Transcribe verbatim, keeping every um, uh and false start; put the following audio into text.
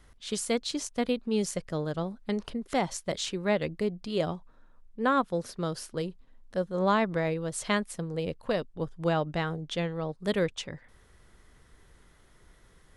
She said she studied music a little, and confessed that she read a good deal, novels mostly, though the library was handsomely equipped with well-bound general literature.